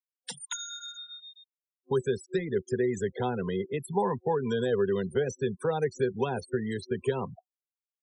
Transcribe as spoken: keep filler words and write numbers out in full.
With the state of today's economy, it's more important than ever to invest in products that last for years to come.